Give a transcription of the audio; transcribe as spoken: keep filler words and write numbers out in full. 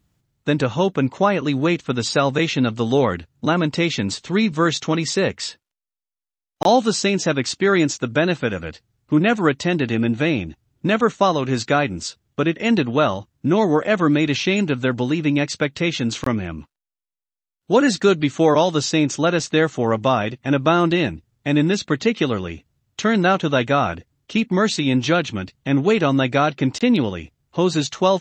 than to hope and quietly wait for the salvation of the Lord. Lamentations three verse twenty-six. All the saints have experienced the benefit of it, who never attended him in vain, never followed his guidance, but it ended well, nor were ever made ashamed of their believing expectations from him. What is good before all the saints let us therefore abide and abound in, and in this particularly, turn thou to thy God, keep mercy in judgment, and wait on thy God continually. Hosea twelve